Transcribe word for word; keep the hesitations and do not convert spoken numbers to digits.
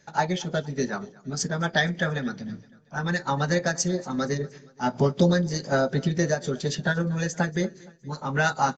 আগের শতাব্দীতে যাবো, এবং সেটা আমরা টাইম ট্রাভেলের মাধ্যমে। তার মানে আমাদের কাছে আমাদের বর্তমান যে পৃথিবীতে যা চলছে সেটারও নলেজ থাকবে, এবং আমরা